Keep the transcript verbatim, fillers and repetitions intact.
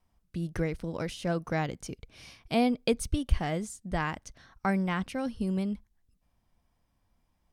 be grateful or show gratitude. And it's because that our natural human